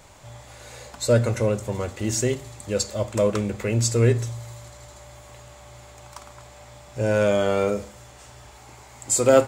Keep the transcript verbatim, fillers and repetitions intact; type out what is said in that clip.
So I control it from my P C, just uploading the prints to it. Uh, so that